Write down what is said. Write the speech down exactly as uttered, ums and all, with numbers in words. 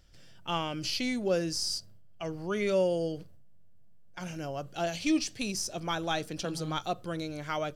Um, she was a real, I don't know, a, a huge piece of my life in terms mm-hmm. of my upbringing and how I